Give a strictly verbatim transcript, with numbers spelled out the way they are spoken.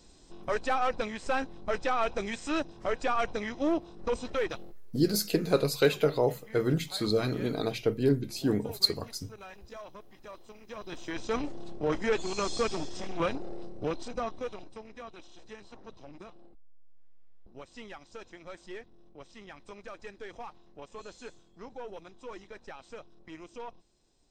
二加二等于三，二加二等于四，二加二等于五，都是对的。Jedes Kind hat das Recht darauf, erwünscht zu sein und in einer stabilen Beziehung aufzuwachsen.